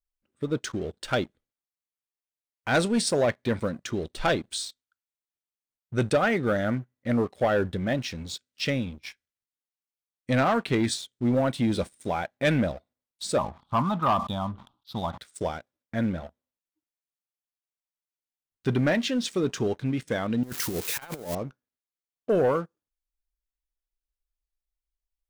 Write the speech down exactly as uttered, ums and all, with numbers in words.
for the tool type. As we select different tool types, the diagram and required dimensions change. In our case, we want to use a flat end mill. So, from the drop-down, select Flat End Mill. The dimensions for the tool can be found in your tool catalog, or